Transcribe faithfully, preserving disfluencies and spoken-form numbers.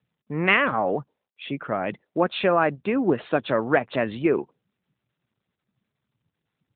"Now," she cried, "what shall I do with such a wretch as you?"